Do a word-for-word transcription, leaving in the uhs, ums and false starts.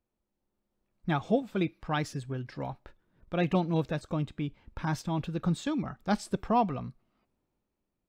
Now, hopefully prices will drop, but I don't know if that's going to be passed on to the consumer. That's the problem.